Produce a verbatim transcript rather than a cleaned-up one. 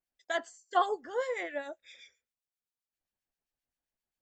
That's so good.